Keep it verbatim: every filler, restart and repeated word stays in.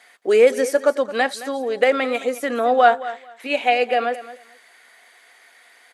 ويهز ثقته بنفسه ودايما يحس ان هو في حاجة مثلا